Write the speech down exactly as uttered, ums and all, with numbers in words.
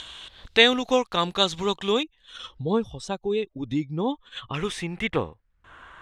তেওঁলোকৰ কাম-কাজবোৰক লৈ মই সঁচাকৈয়ে উদ্বিগ্ন আৰু চিন্তিত।